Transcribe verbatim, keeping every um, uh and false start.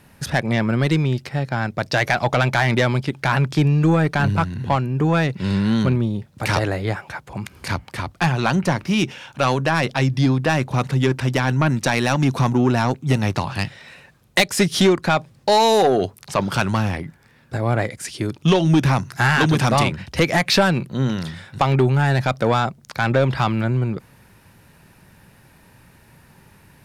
ซิกแพคเนี่ยมันไม่ได้มีแค่การปัจจัยการออกกำลังกายอย่างเดียวมันคือการกินด้วยการพักผ่อนด้วยมันมีปัจจัยหลายอย่างครับผมครับครับอ่าหลังจากที่เราได้ไอเดียได้ความทะเยอทะยานมั่นใจแล้วมีความรู้แล้วยังไงต่อฮะ execute ครับโอ้สำคัญมากแปลว่าอะไร execute ลงมือทำลงมือทำจริง take action ฟังดูง่ายนะครับแต่ว่าการเริ่มทำนั้นมัน